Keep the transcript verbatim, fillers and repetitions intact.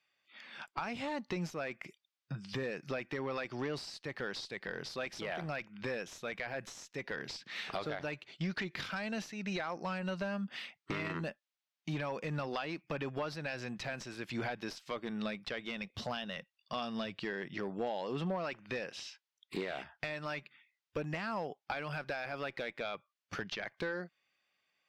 I had things like this, like they were like real sticker stickers, like something yeah. like this. Like I had stickers. Okay. So like you could kind of see the outline of them mm-hmm. in, you know, in the light, but it wasn't as intense as if you had this fucking like gigantic planet on like your, your wall. It was more like this. Yeah. And like, but now I don't have that. I have like, like a projector.